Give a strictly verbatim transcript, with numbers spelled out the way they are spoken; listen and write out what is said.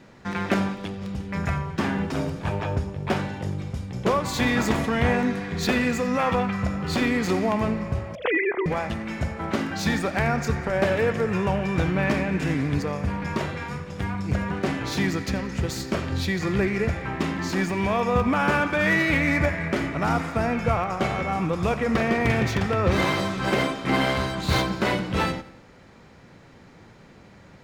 Well, she's a friend, she's a lover, she's a woman, wife. She's the answered prayer every lonely man dreams of. She's a temptress, she's a lady, she's the mother of my baby. And I thank God I'm the lucky man she loves.